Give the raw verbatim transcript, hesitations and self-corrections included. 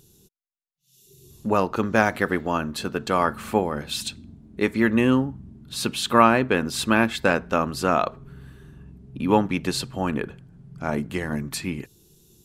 Welcome back, everyone, to the Dark Forest. If you're new, subscribe and smash that thumbs up. You won't be disappointed, I guarantee it.